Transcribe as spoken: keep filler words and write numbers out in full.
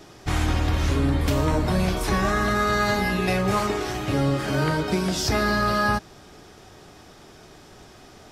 如果会贪恋我，又何必伤